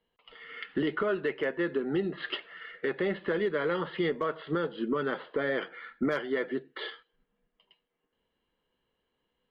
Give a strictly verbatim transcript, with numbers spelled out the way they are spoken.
L'école des cadets de Minsk est installée dans l'ancien bâtiment du monastère Mariavite.